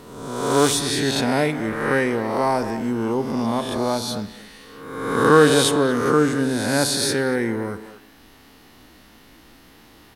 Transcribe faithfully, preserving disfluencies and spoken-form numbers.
verses here tonight. We pray, oh God, that you would open them up to us and encourage us where encouragement is necessary, or